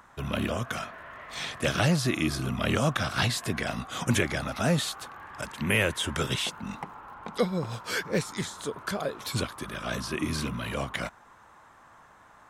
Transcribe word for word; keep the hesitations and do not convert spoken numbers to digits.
Mallorca. Der Reiseesel Mallorca reiste gern. Und wer gerne reist, hat mehr zu berichten. Oh, es ist so kalt, sagte der Reiseesel Mallorca.